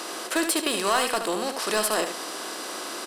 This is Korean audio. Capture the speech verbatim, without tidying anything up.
애플티비 유아이가 너무 구려서